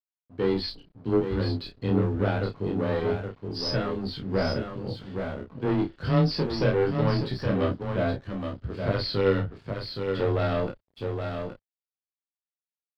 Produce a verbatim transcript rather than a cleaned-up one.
based blueprint in a radical way sounds radical. The concepts that are going to come up that Professor Jalal Jalal